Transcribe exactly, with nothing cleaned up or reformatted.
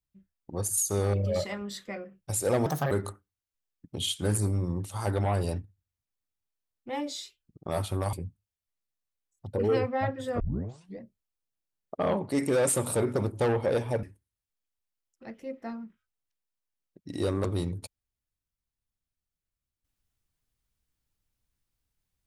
بس آه، مفيش اي مشكلة. أسئلة متفرقة، مش لازم في حاجة معينة ماشي. عشان لوحدي انا هتوه. بحب الجغرافيا. اه اوكي كده، اصلا الخريطة بتتوه اي حد. اكيد طبعا. يلا بينا.